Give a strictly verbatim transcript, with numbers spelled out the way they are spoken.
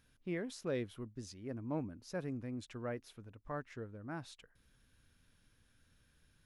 Here slaves were busy in a moment setting things to rights for the departure of their master.